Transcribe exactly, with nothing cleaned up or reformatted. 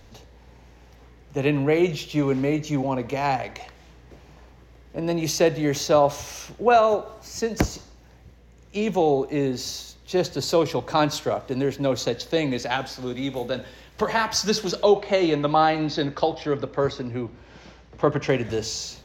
that enraged you and made you want to gag. And then you said to yourself, well, since evil is just a social construct and there's no such thing as absolute evil, then perhaps this was okay in the minds and culture of the person who perpetrated this.